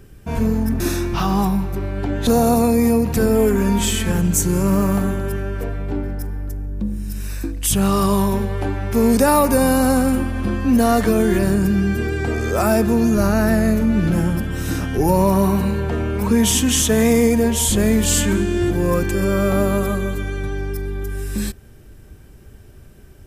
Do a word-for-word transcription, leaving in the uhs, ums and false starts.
好了，有的人选择找不到的那个人来不来呢？我会是谁的，谁是我的？